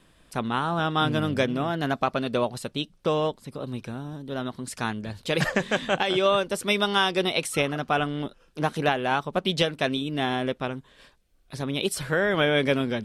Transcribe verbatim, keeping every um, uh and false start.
sa mama, mga ganon-ganon, na napapanood daw ako sa TikTok. Sabi ko, oh my God, wala naman akong scandal. Ayun. Tapos may mga ganong eksena na parang nakilala ako. Pati dyan kanina, like parang, sabi niya, it's her. May mga ganon-ganon.